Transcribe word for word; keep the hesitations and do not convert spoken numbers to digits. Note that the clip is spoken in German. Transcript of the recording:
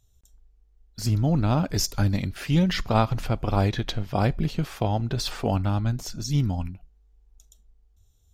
Simona ist eine in vielen Sprachen verbreitete weibliche Form des Vornamens Simon.